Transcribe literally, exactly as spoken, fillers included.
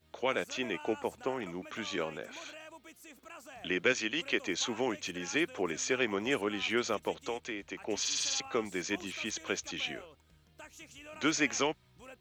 croix latine et comportant une ou plusieurs nefs. Les basiliques étaient souvent utilisés pour les cérémonies religieuses importantes et étaient considérés comme des édifices prestigieux. Deux exemples